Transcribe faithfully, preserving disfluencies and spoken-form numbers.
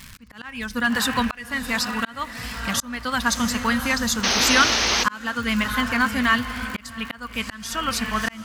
Hospitalarios. Durante su comparecencia ha asegurado que asume todas las consecuencias de su decisión, ha hablado de emergencia nacional y ha explicado que tan solo se podrá